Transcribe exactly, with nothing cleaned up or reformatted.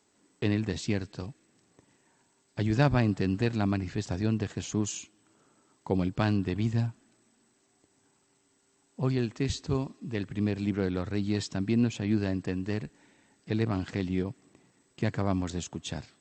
en el desierto, ayudaba a entender la manifestación de Jesús como el pan de vida. Hoy el texto del primer libro de los Reyes también nos ayuda a entender el Evangelio que acabamos de escuchar.